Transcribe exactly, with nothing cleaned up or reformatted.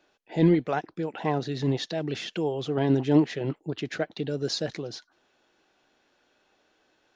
Henry Black built houses and established stores around the junction which attracted other settlers.